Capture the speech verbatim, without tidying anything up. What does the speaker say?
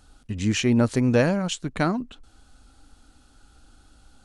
"Did you see nothing there?" asked the Count.